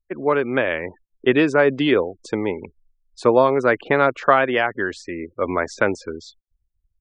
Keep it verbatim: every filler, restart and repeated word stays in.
it what it may, it is ideal to me, so long as I cannot try the accuracy of my senses.